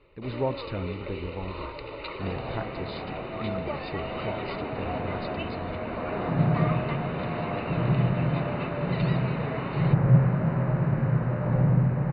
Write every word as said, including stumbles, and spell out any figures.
It was Rod's turn with the big revolver, and he had practiced aiming until the clock stood dead in last detail.